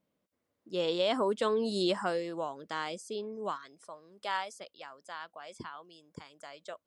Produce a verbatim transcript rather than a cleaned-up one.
爺爺好鍾意去黃大仙環鳳街食油炸鬼炒麵艇仔粥